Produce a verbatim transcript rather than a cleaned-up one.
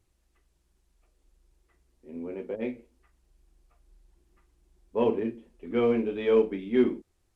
in Winnipeg voted to go into the O B U.